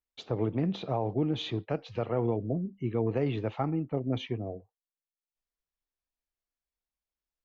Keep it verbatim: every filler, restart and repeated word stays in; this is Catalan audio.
establiments a algunes ciutats d'arreu del món i gaudeix de fama internacional.